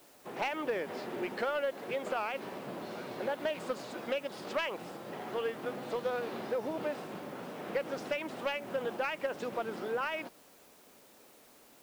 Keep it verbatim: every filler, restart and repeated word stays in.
hemmed it, we curl it inside, and that makes it, make it strength. So, the, so the, the hoop is, gets the same strength than the die-cast hoop, but it's light.